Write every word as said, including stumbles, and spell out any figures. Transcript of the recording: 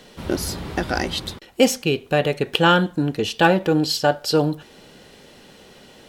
erreicht. Es geht bei der geplanten Gestaltungssatzung